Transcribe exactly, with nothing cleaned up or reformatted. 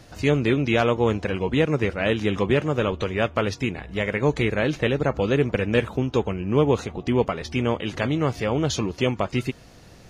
de un diálogo entre el gobierno de Israel y el gobierno de la Autoridad Palestina, y agregó que Israel celebra poder emprender junto con el nuevo Ejecutivo palestino el camino hacia una solución pacífica